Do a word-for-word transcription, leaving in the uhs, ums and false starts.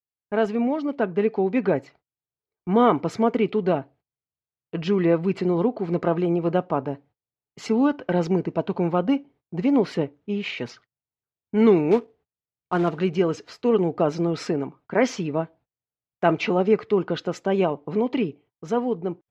Разве можно так далеко убегать? «Мам, посмотри туда!» Джулия вытянул руку в направлении водопада. Силуэт, размытый потоком воды, двинулся и исчез. «Ну?» Она вгляделась в сторону, указанную сыном. «Красиво. Там человек только что стоял, внутри, за водным